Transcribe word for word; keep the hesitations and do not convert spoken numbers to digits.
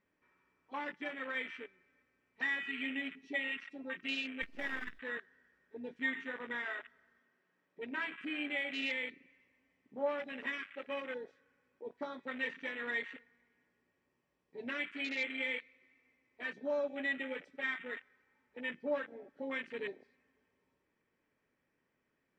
Our generation has a unique chance to redeem the character and the future of America. In nineteen eighty-eight, more than half the voters will come from this generation. In nineteen eighty-eight has woven into its fabric an important coincidence.